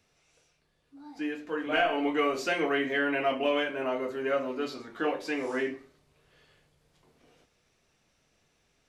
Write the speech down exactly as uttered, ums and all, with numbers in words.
What? See, it's pretty loud. I'm going to go with a single reed here, and then I'll blow it, and then I'll go through the other one. This is acrylic single reed.